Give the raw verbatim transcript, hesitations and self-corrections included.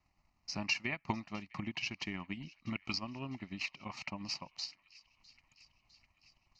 Sein Schwerpunkt war die politische Theorie mit besonderem Gewicht auf Thomas Hobbes.